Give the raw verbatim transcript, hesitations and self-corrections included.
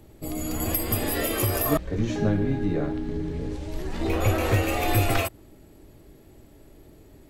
Кришна Медиа.